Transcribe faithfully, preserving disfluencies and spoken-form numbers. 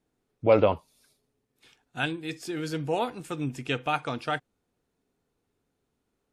well done. And it's it was important for them to get back on track.